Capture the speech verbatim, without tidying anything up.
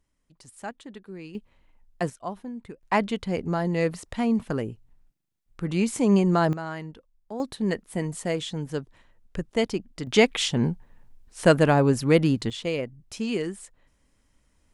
to such a degree as often to agitate my nerves painfully, producing in my mind alternate sensations of pathetic dejection, so that I was ready to shed tears,